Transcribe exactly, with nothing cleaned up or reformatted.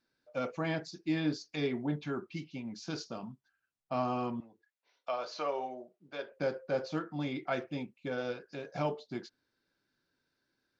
uh, France is a winter peaking system. Um, uh, so that, that, that certainly, I think, uh, it helps to